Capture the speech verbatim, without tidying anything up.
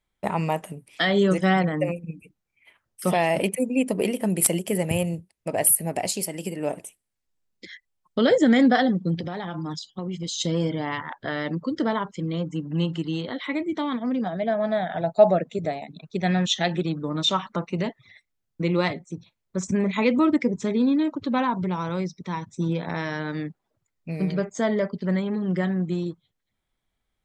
عامة. ايوه ذكريات فعلا. زمان دي. تحفه. فانت قولي لي، طب ايه اللي كان بيسليكي زمان ما بقاش ما بقاش يسليكي دلوقتي؟ والله زمان بقى لما كنت بلعب مع صحابي في الشارع، آه، لما كنت بلعب في النادي بنجري، الحاجات دي طبعا عمري ما اعملها وانا على كبر كده، يعني اكيد انا مش هجري وانا شحطه كده دلوقتي. بس من الحاجات برضه كانت بتسليني ان انا كنت بلعب بالعرايس بتاعتي، آم، كنت امم. بتسلى، كنت بنيمهم جنبي.